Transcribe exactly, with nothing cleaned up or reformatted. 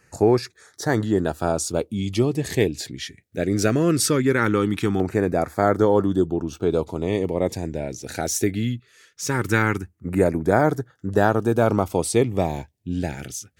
خشک، تنگی نفس و ایجاد خلط میشه. در این زمان سایر علائمی که ممکنه در فرد آلوده بروز پیدا کنه عبارتند از خستگی، سردرد، گلودرد، درد در مفاصل و لرز.